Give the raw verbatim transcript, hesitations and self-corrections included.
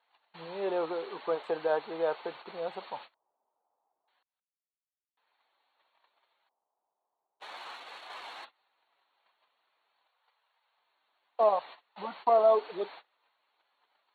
Ele, eu, eu conheci ele desde a época de criança, pô. Ó, vou te falar, vou,